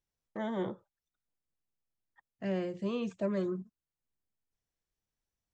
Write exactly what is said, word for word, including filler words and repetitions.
Aham. É, tem isso também.